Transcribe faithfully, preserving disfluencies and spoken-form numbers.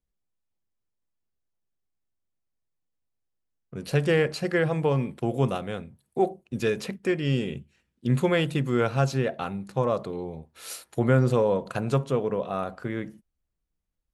책에, 책을 한번 보고 나면 꼭 이제 책들이 인포메이티브 하지 않더라도 보면서 간접적으로 아, 그